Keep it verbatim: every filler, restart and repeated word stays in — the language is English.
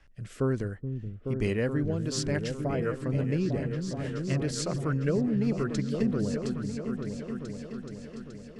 And further, he bade everyone to snatch fire from the maidens, and to suffer no neighbor to kindle it.